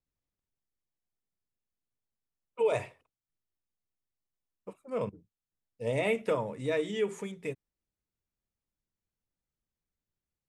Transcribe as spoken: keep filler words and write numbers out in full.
Ué, eu falei, meu, é, então, e aí eu fui entender.